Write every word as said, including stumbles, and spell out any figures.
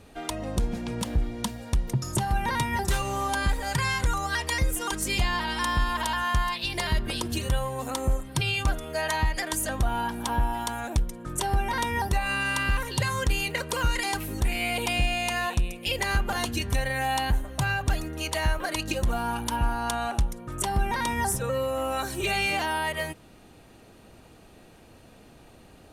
So, yeah, yeah.